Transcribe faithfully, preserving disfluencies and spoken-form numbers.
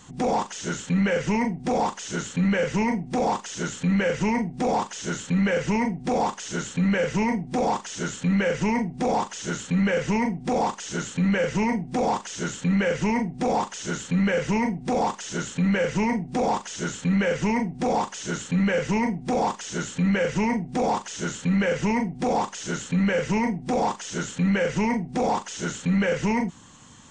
boxes, metal boxes, metal boxes, metal boxes, metal boxes, metal boxes, metal boxes, metal boxes, metal boxes, metal boxes, metal boxes, metal boxes, metal boxes, metal boxes, metal boxes, metal boxes, metal boxes, metal boxes, metal